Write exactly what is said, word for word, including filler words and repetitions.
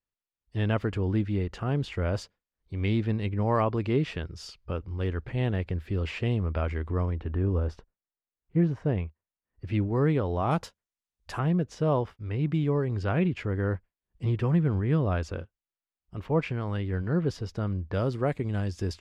In an effort to alleviate time stress, you may even ignore obligations, but later panic and feel shame about your growing to-do list. Here's the thing. If you worry a lot, time itself may be your anxiety trigger and you don't even realize it. Unfortunately, your nervous system does recognize this